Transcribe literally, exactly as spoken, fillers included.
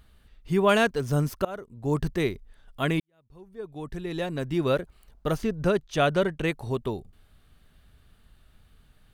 हिवाळ्यात झंस्कार गोठते आणि या भव्य गोठलेल्या नदीवर प्रसिद्ध चादर ट्रेक होतो.